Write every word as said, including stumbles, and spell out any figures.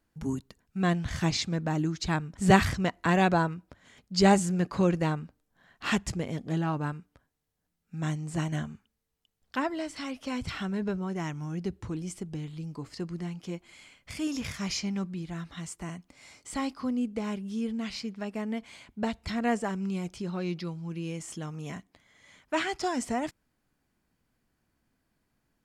بود. من خشم بلوچم، زخم عربم، جزم کردم، حتم انقلابم، من زنم. قبل از حرکت همه به ما در مورد پلیس برلین گفته بودن که خیلی خشن و بیرحم هستند. سعی کنید درگیر نشید وگرنه بدتر از امنیتی های جمهوری اسلامی هستند. و حتی از طرف